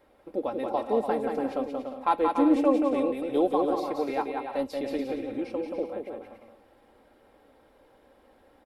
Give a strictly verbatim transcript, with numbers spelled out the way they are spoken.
不管那套都算是真生，他对真生灵流放到西伯利亚，但其实是余生后半生。